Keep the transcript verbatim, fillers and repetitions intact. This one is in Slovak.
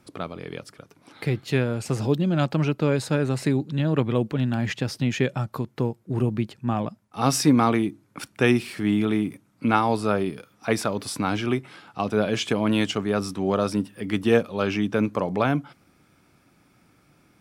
správali aj viackrát. Keď sa zhodneme na tom, že to es a es asi neurobilo úplne najšťastnejšie, ako to urobiť mala? Asi mali v tej chvíli naozaj aj sa o to snažili, ale teda ešte o niečo viac zdôrazniť, kde leží ten problém.